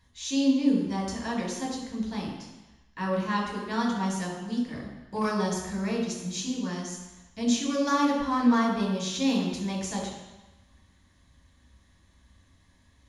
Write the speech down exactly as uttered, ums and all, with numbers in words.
She knew that to utter such a complaint I would have to acknowledge myself weaker or less courageous than she was, and she relied upon my being ashamed to make such